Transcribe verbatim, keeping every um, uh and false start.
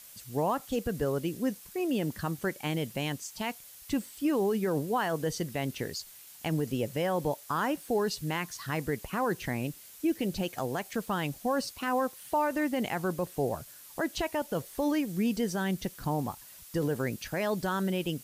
raw capability with premium comfort and advanced tech to fuel your wildest adventures. And with the available iForce Max hybrid powertrain, you can take electrifying horsepower farther than ever before. Or check out the fully redesigned Tacoma, delivering trail-dominating